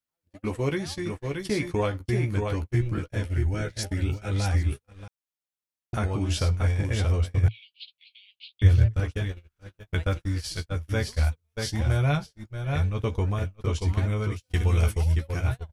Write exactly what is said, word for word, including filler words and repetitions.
κυκλοφορήσει και η Crackbeat με το People Everywhere Still Alive. Ακούσαμε εδώ στο τρία λεπτάκια μετά τις δέκα σήμερα, ενώ το κομμάτι το συγκεκριμένο δεν έχει και πολλά φωνικά.